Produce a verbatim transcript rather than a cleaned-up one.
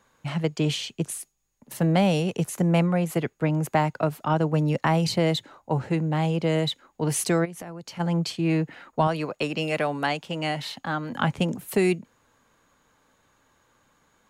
have a dish, it's for me, it's the memories that it brings back of either when you ate it or who made it or the stories they were telling to you while you were eating it or making it. Um, I think food